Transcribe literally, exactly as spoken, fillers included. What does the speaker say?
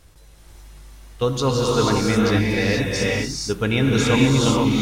Tots els esdeveniments entre ells depenien de somnis o no.